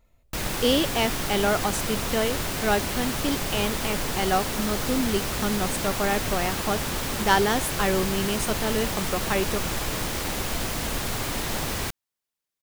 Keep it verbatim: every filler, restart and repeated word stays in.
A F এলৰ অস্তিত্বই ৰক্ষণশীল এন এফ এলক নতুন লীগখন নষ্ট কৰাৰ প্ৰয়াসত ডালাছ আৰু মিনেছ'টালৈ সম্প্ৰসাৰিত কৰে।